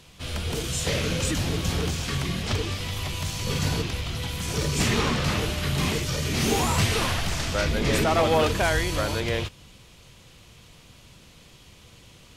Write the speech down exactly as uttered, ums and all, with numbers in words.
Brandon gang. Start a wall carry. Brandon gang.